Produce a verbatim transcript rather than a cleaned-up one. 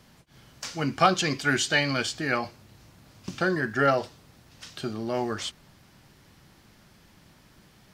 When punching through stainless steel, turn your drill to the lower speed.